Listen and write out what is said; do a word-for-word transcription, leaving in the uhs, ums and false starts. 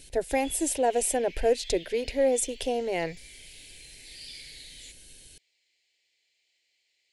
Sir Francis Levison approached to greet her as he came in.